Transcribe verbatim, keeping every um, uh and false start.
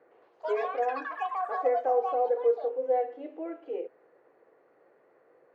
Que é pra acertar o sol depois que eu puser aqui, por quê?